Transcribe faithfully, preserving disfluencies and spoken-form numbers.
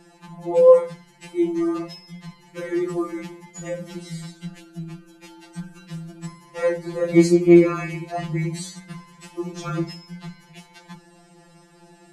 more in your very temples. And the basic A I language to jump